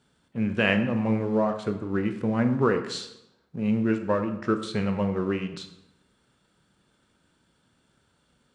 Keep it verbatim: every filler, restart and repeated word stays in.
And then, among the rocks of the reef, the line breaks. The angler's body drifts in among the reeds.